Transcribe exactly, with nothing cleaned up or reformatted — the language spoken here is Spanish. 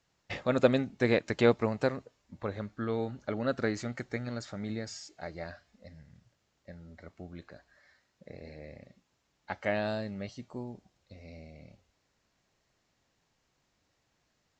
Bueno, también te, te quiero preguntar, por ejemplo, alguna tradición que tengan las familias allá en, en República. Eh, Acá en México, eh,